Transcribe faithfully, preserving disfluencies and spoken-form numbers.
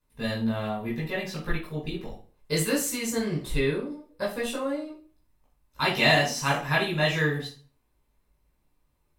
been uh, we've been getting some pretty cool people. Is this season two officially? I guess. How how do you measure